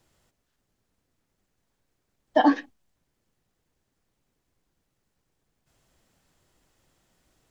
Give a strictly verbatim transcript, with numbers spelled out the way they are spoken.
तो